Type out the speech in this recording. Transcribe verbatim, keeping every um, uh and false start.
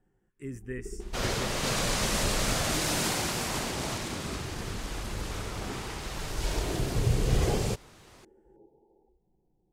is this...